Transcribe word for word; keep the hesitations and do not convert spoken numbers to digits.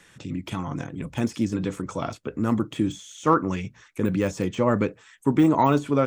team, you count on that. You know, Penske's in a different class, but number two certainly going to be S H R. But if we're being honest with